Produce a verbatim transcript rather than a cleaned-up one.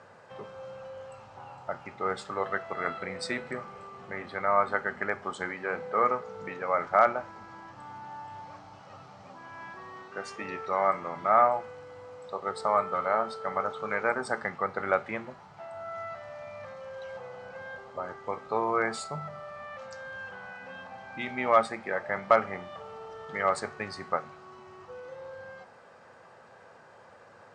Aquí todo esto lo recorrí al principio. Me hice una base acá que le puse Villa del Toro, Villa Valhalla, Castillito abandonado, torres abandonadas, cámaras funerarias. Acá encontré la tienda. Bajé por todo esto y mi base queda acá en Valheim, mi base principal.